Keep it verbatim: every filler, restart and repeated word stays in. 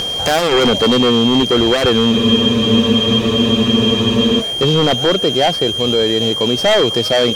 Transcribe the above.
Bueno, tener en un único lugar, en un... Eso es un aporte que hace el Fondo de Bienes Decomisados. Ustedes saben